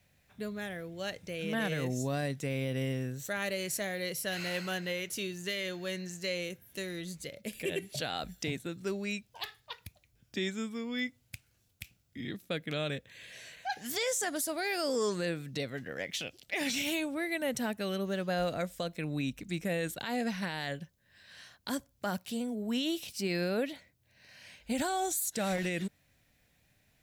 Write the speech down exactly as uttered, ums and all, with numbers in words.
No matter what day it is. No matter what day it is. Friday, Saturday, Sunday, Monday, Tuesday, Wednesday, Thursday. Good job. Days of the week. Days of the week. You're fucking on it. This episode, we're going to go a little bit of a different direction. Okay, we're going to talk a little bit about our fucking week because I have had a fucking week, dude. It all started